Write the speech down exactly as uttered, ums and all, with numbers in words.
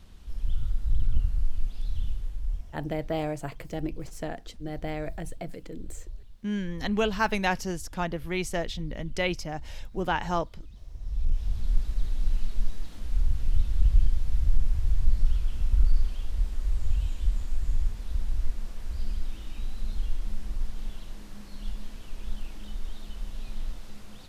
And they're there as academic research, and they're there as evidence. Mm, and will having that as kind of research and, and data, will that help?